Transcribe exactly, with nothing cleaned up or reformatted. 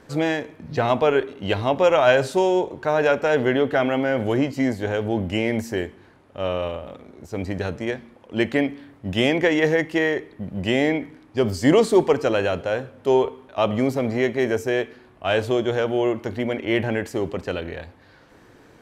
इसमें जहाँ पर यहाँ पर आई एस ओ कहा जाता है वीडियो कैमरा में, वही चीज़ जो है वो गेन से समझी जाती है। लेकिन गेन का ये है कि गेन जब ज़ीरो से ऊपर चला जाता है तो आप यूँ समझिए कि जैसे आई एस ओ जो है वो तकरीबन आठ सौ से ऊपर चला गया है।